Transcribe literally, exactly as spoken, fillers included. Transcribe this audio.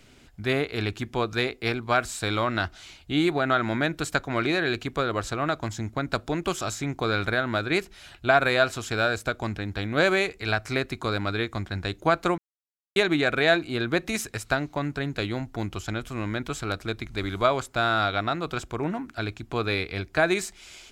del equipo de el Barcelona. Y bueno, al momento está como líder el equipo del Barcelona con cincuenta puntos a cinco del Real Madrid. La Real Sociedad está con treinta y nueve, el Atlético de Madrid con treinta y cuatro y el Villarreal y el Betis están con treinta y un puntos. En estos momentos el Athletic de Bilbao está ganando tres por uno al equipo del Cádiz